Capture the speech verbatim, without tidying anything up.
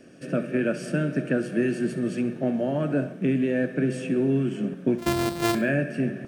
Sexta-feira Santa, que às vezes nos incomoda, ele é precioso porque permite